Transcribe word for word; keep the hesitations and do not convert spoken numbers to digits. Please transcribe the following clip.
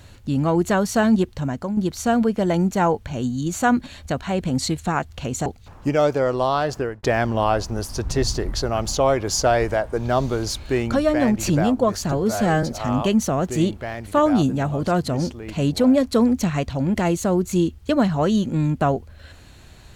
而澳洲商業同埋工業商會嘅領袖皮爾森就批評說法其實 You know, there are lies, there are damn lies in the statistics, and I'm sorry to say that the numbers being 佢引用前英國首相曾經所指，謊言有好多種，其中一種就係統計數字，因為可以誤導。